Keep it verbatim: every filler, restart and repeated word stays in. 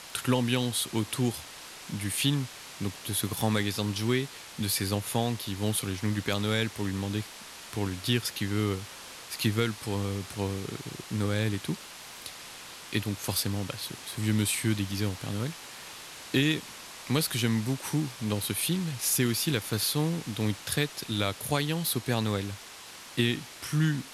toute l'ambiance autour du film, donc de ce grand magasin de jouets, de ces enfants qui vont sur les genoux du Père Noël pour lui demander, pour lui dire ce qu'il veut, ce qu'ils veulent pour, pour Noël et tout. Et donc forcément bah, ce, ce vieux monsieur déguisé en Père Noël. Et moi ce que j'aime beaucoup dans ce film, c'est aussi la façon dont il traite la croyance au Père Noël. Et plus